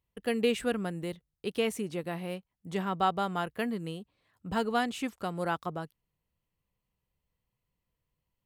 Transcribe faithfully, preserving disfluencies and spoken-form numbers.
مارکنڈیشور مندر ایک ایسی جگہ ہے جہاں بابا مارکنڈ نے بھگوان شیو کا مراقبہ